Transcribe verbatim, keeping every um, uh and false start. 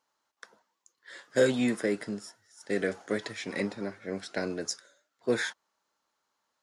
Her oeuvre consisted of British and international standards, pushed